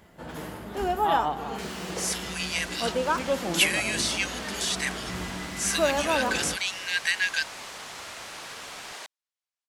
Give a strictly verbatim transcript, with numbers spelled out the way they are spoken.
そういえば給油しようとしてもすぐにはガソリンが出なかった。